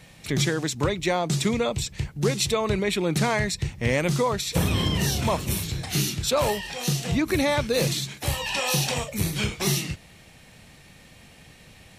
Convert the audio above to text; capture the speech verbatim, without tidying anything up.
Service, brake jobs, tune-ups, Bridgestone and Michelin tires, and of course, mufflers. So, you can have this.